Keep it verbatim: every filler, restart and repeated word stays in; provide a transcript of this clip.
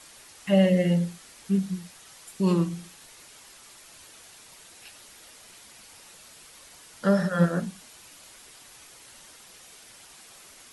É, uhum, sim, aham,